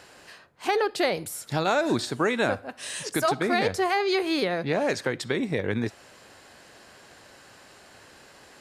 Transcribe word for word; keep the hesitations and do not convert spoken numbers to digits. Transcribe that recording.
Hello, James. Hello, Sabrina. It's good so to be here. So great to have you here. Yeah, it's great to be here in this